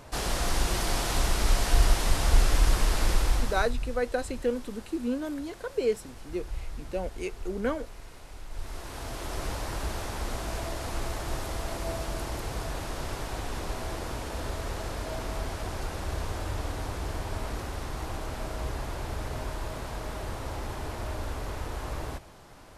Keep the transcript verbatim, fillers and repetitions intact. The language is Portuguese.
Que vai estar aceitando tudo que vem na minha cabeça, entendeu? Então eu, eu não